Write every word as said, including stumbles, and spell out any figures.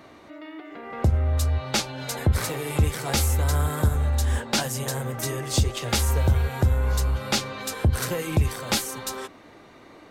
خیلی خستم از این همه دل شکستم، خیلی خستم.